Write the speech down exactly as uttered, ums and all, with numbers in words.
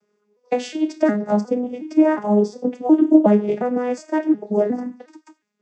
Er schied dann aus dem Militär aus und wurde Oberjägermeister in Kurland.